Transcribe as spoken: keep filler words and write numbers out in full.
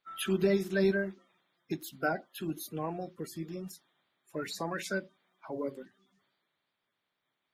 Two days later, it's back to its normal proceedings for Somerset, however.